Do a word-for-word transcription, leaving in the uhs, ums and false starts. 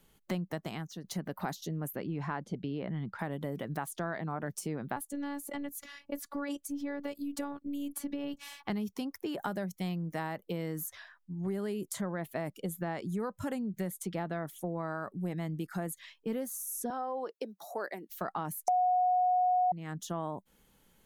think that the answer to the question was that you had to be an accredited investor in order to invest in this. And it's it's great to hear that you don't need to be. And I think the other thing that is really terrific is that you're putting this together for women because it is so important for us to financial